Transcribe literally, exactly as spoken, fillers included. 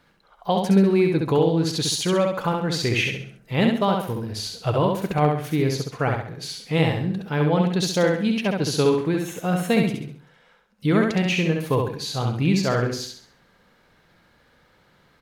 Ultimately, the goal is to stir up conversation and thoughtfulness about photography as a practice, and I wanted to start each episode with a thank you. Your attention and focus on these artists